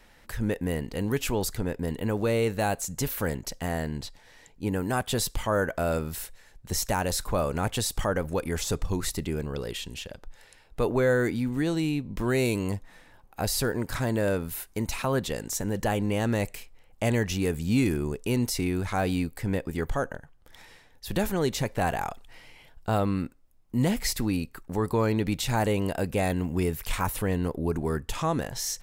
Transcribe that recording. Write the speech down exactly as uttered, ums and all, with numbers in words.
commitment and rituals commitment in a way that's different and, you know, not just part of the status quo, not just part of what you're supposed to do in a relationship, but where you really bring a certain kind of intelligence and the dynamic energy of you into how you commit with your partner. So definitely check that out. Um, next week, we're going to be chatting again with Catherine Woodward Thomas.